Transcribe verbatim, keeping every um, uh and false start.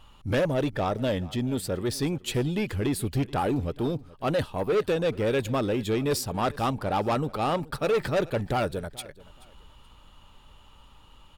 મેં મારી કારના એન્જિનનું સર્વિસિંગ છેલ્લી ઘડી સુધી ટાળ્યું હતું અને હવે તેને ગેરેજમાં લઈ જઈને સમારકામ કરાવવાનું કામ ખરેખર કંટાળાજનક છે.